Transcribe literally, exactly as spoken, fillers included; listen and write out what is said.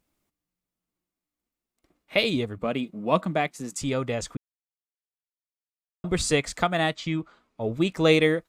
Hey everybody, welcome back to the T O Desk. Number six coming at you a week later